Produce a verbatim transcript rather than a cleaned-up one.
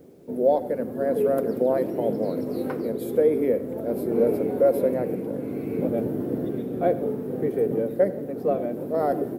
Walking and prance around your blind all morning and stay hid. That's that's the best thing I can do. Okay. All right. Appreciate it, Jeff. Okay. Thanks a lot, man. All right.